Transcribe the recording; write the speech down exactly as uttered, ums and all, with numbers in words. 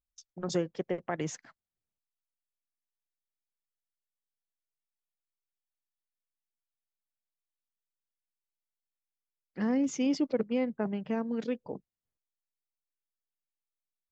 No sé qué te parezca. Ay, sí, súper bien, también queda muy rico.